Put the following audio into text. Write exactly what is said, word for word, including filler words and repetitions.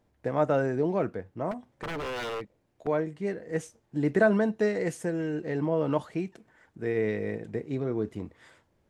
te mata de, de un golpe, ¿no? Creo que cualquier, es, literalmente es el, el modo no hit de, de Evil Within.